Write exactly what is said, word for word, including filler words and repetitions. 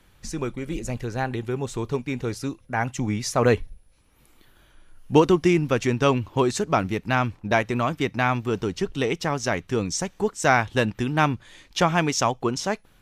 Xin mời quý vị dành thời gian đến với một số thông tin thời sự đáng chú ý sau đây. Bộ Thông tin và Truyền thông, Hội Xuất bản Việt Nam, Đài Tiếng nói Việt Nam vừa tổ chức lễ trao giải thưởng sách quốc gia lần thứ năm cho hai mươi sáu cuốn sách